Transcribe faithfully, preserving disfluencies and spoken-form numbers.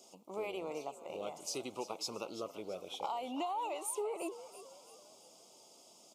Really, really lovely. Well, yes. See if you brought back some of that lovely weather, shall we? I know, it's really...